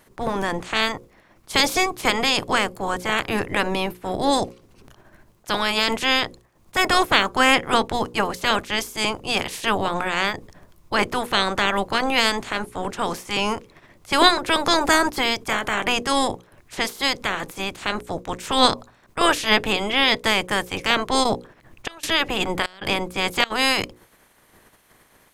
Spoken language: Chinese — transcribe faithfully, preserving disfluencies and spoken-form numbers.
不能贪，全心全力为国家与人民服务。总而言之，再多法规若不有效执行也是枉然，为杜防大陆官员贪腐丑行，期望中共当局加大力度，持续打击贪腐不辍，落实平日对各级干部重视品德廉洁教育。